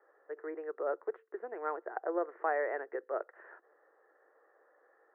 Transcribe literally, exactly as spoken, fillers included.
like reading a book, which there's nothing wrong with that. I love a fire and a good book.